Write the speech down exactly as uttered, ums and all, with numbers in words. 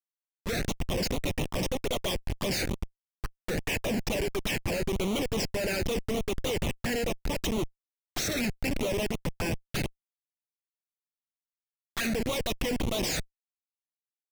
And the word that came to my